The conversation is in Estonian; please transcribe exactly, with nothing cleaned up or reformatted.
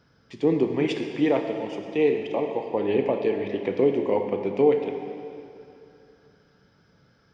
Kui tundub mõistlik piirata konsulteerimist alkoholi ja ebatervislike toidukaupade tootjad